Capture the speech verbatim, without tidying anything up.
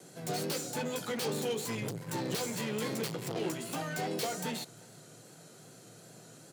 Then look at no saucy. Young G living at the forties. Bad bitch.